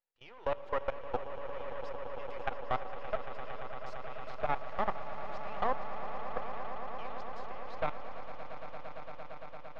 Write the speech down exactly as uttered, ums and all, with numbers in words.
You look for the